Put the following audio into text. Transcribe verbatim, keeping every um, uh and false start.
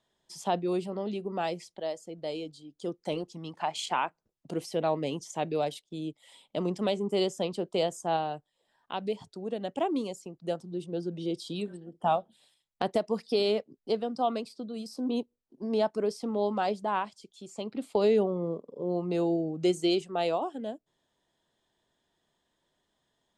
sabe? Hoje eu não ligo mais pra essa ideia de que eu tenho que me encaixar profissionalmente, sabe? Eu acho que é muito mais interessante eu ter essa abertura, né? Pra mim, assim, dentro dos meus objetivos e tal. Até porque, eventualmente, tudo isso me, me aproximou mais da arte, que sempre foi um, o meu desejo maior, né?